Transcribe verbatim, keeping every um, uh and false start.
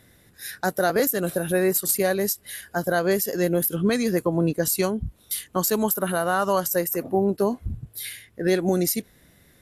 a través de nuestras redes sociales, a través de nuestros medios de comunicación. Nos hemos trasladado hasta este punto del municipio